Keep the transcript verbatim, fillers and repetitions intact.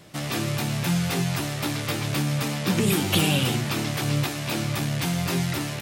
Billy Game.